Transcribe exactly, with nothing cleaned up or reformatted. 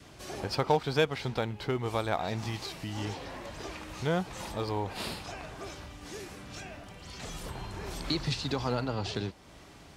Jetzt verkauft er selber schon deine Türme, weil er einsieht, wie... Ne? Also... Episch die doch an anderer Stelle.